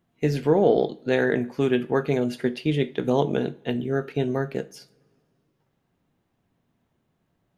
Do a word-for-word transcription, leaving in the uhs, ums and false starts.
His role there included working on strategic development and European markets.